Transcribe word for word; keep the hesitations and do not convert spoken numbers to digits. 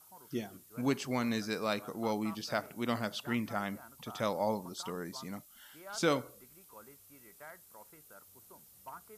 Yeah. Which one is it like, well, we just have to, we don't have screen time to tell all of the stories, you know? So